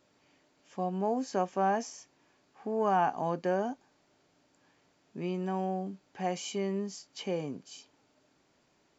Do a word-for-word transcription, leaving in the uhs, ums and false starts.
for most of us who are older we know passions change